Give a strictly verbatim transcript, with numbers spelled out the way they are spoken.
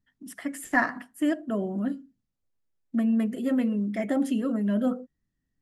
khách sạn, xiếc đồ ấy. Mình mình tự nhiên mình cái tâm trí của mình nó được